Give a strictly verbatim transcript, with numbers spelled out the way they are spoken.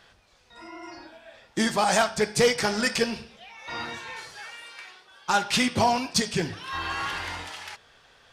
If I have to take a licking, I'll keep on ticking.